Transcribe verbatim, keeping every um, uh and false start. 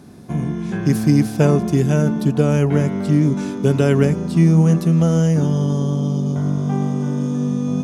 If he felt he had to direct you, then direct you into my arms.